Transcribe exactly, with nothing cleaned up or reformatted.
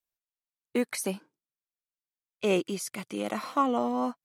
Yksi. Ei iskä tiedä haloo.